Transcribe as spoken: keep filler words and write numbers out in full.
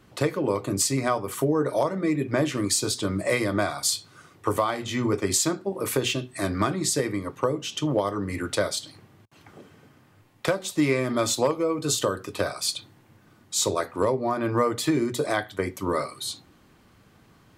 Take a look and see how the Ford Automated Measuring System A M S provides you with a simple, efficient, and money-saving approach to water meter testing. Touch the A M S logo to start the test. Select row one and row two to activate the rows.